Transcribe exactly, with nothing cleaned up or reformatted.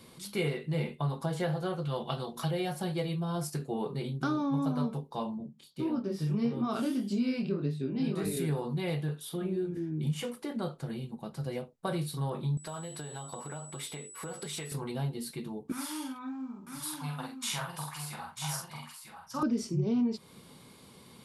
来てね、あの、会社で働くと、あの、カレー屋さんやりますって、こうね、インあドの方とあ、かも来てやそうですね。ってるから、まあ、あれで自営業ですよね、いですわゆる。よね。で、そうういう飲ん。食店だったらいいのか。ただやっぱりそのインターネットでなんかフラッとして、フラッとしてるつもりないんですけど、うんうん。やっぱり調べとく必要は、調べとく必要は。そうですね。